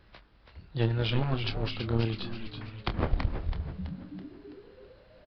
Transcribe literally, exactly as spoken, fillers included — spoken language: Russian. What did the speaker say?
Я не нажимал ничего, что говорить.